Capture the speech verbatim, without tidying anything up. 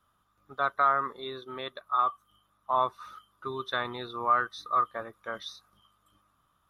The term is made up of two Chinese words or characters.